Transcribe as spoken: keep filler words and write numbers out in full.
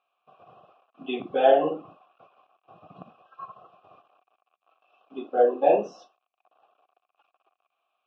depend dependence